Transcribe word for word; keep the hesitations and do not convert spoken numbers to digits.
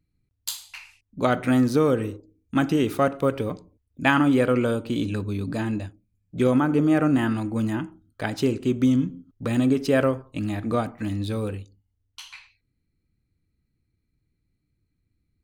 Got Rwenzori ma tye i Fort Portal dano gito loyo ki i lobo Uganda jo ma gimito neno gunya kacel ki bim bene gicito i nget got Rwenzori.